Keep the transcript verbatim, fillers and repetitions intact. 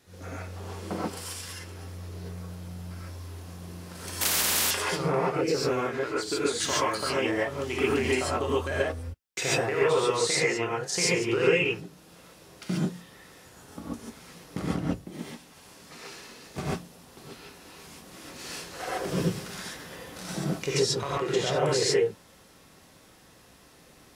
It's a bit strong clean that when you really have a look at that. There was a little sanding on it, seems to be bleeding. Get some pump to show, I want to see it.